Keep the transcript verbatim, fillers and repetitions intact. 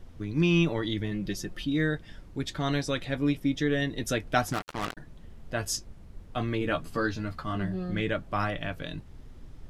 me or even Disappear, which Connor's like heavily featured in. It's like, that's not Connor. That's a made up version of Connor, mm-hmm. made up by Evan.